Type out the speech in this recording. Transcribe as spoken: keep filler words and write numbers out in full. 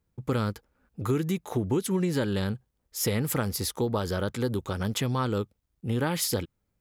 उपरांत गर्दी खूबच उणी जाल्ल्यान सॅन फ्रांसिस्को बाजारांतल्या दुकानांचे मालक निराश जाले.